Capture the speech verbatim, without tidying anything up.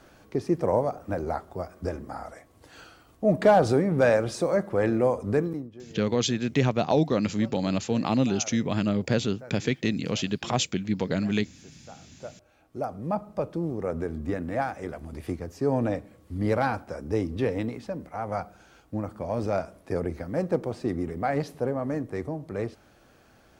che si trova nell'acqua del mare. Un caso inverso è quello dell'ingegnere. Det vil godt sige, det, det har været afgørende for Viborg, man har fået en anderledes type, og han har jo passet perfekt ind i også i det presspil, Viborg gerne vil lægge. La mappatura del D N A e la modificazione mirata dei geni sembrava una cosa teoricamente possibile, ma estremamente complessa.